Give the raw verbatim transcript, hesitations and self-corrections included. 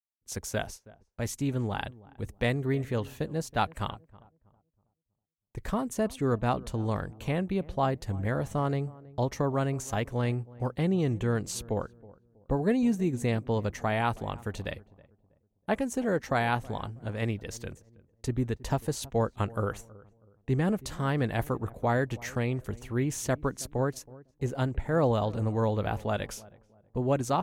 Success by Stephen Ladd with Ben Greenfield Fitness dot com. The concepts you're about to learn can be applied to marathoning, ultra running, cycling, or any endurance sport, but we're going to use the example of a triathlon for today. I consider a triathlon, of any distance, to be the toughest sport on earth. The amount of time and effort required to train for three separate sports is unparalleled in the world of athletics. But what is